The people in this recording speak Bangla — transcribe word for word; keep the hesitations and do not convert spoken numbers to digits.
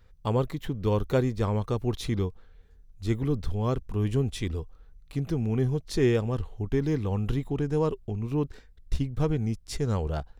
আমার কিছু দরকারি জামাকাপড় ছিল যেগুলো ধোয়ার প্রয়োজন ছিল, কিন্তু মনে হচ্ছে আমার হোটেলে লন্ড্রি করে দেওয়ার অনুরোধ ঠিকভাবে নিচ্ছে না ওরা।